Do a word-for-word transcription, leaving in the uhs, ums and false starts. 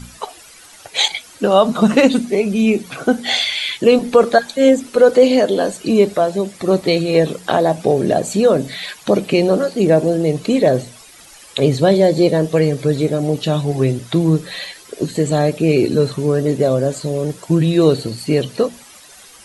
No va a poder seguir. Lo importante es protegerlas y de paso proteger a la población, porque no nos digamos mentiras. Eso allá llegan, por ejemplo, llega mucha juventud. Usted sabe que los jóvenes de ahora son curiosos, ¿cierto?